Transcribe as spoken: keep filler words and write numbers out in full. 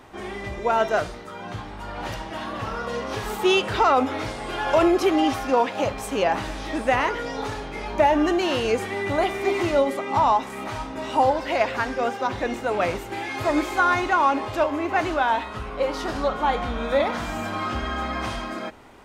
Well done. Feet come underneath your hips here. Then, bend the knees, lift the heels off, hold here, hand goes back into the waist. From side on, don't move anywhere. It should look like this.